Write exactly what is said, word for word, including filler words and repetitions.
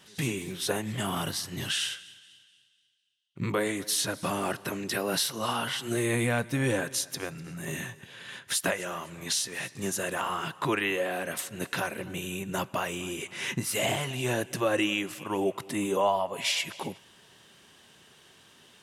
Ты замерзнешь. Быть саппортом — дело сложное и ответственное. Встаем ни свет ни заря, курьеров накорми, напои, зелья твори, фрукты и овощи купи.